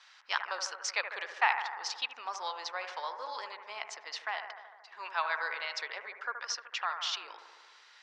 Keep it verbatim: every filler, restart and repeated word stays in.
The utmost that the scope could effect was to keep the muzzle of his rifle a little in advance of his friend, to whom, however, it answered every purpose of a charmed shield.